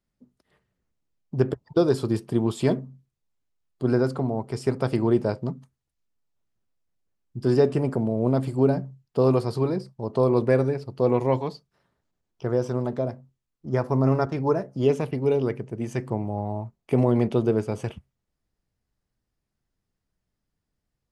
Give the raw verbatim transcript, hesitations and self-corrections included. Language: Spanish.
Dependiendo de su distribución, pues le das como que ciertas figuritas, ¿no? Entonces ya tiene como una figura, todos los azules, o todos los verdes, o todos los rojos, que veas en una cara. Ya forman una figura y esa figura es la que te dice como qué movimientos debes hacer.